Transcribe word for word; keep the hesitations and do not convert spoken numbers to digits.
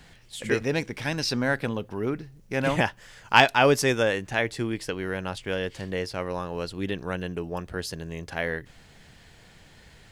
They, they make the kindest American look rude, you know? Yeah. I, I would say the entire two weeks that we were in Australia, ten days, however long it was, we didn't run into one person in the entire